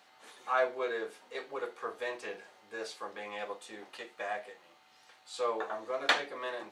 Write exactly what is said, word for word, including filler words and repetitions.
I would have, it would have prevented this from being able to kick back at me. So I'm going to take a minute and